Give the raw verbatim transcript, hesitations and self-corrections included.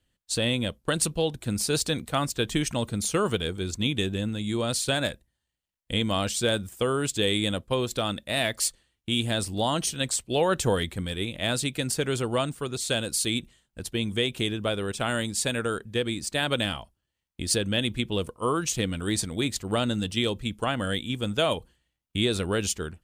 saying a principled, consistent constitutional conservative is needed in the U S Senate. Amash said Thursday in a post on X he has launched an exploratory committee as he considers a run for the Senate seat that's being vacated by the retiring Senator Debbie Stabenow. He said many people have urged him in recent weeks to run in the G O P primary, even though he is a registered